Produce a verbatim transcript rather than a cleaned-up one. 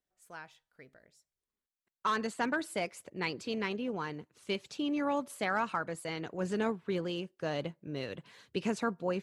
slash creepers. On December sixth, nineteen ninety-one, fifteen-year-old Sarah Harbison was in a really good mood because her boyfriend